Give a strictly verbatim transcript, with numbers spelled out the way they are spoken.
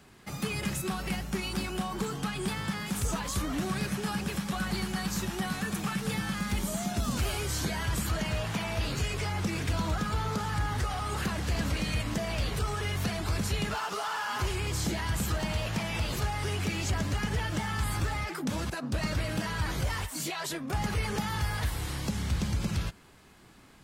Их смотрят и не могут понять, почему их ноги в пале начинают вонять. Bitch, я slay, эй, дико пика ла-ла-ла. Go hard every day, тури фейм, кучи бабла. Bitch, я slay, эй, фэны кричат да-да-да. Свэк, будто бэбина, я же бэбина.